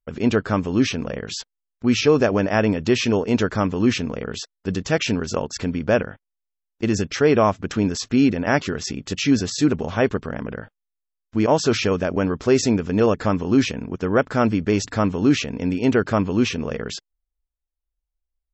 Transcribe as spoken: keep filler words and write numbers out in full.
of interconvolution layers. We show that when adding additional interconvolution layers, the detection results can be better. It is a trade-off between the speed and accuracy to choose a suitable hyperparameter. We also show that when replacing the vanilla convolution with the RepConv-based convolution in the interconvolution layers,